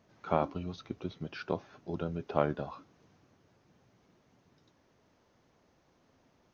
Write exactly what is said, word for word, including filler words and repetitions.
Cabrios gibt es mit Stoff- oder Metalldach.